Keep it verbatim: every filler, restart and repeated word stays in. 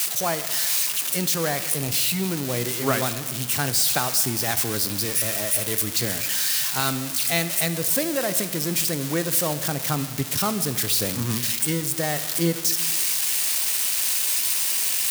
quite interact in a human way to everyone. Right. He kind of spouts these aphorisms at, at, at every turn. Um, and, and the thing that I think is interesting, where the film kind of come, becomes interesting, mm-hmm. is that it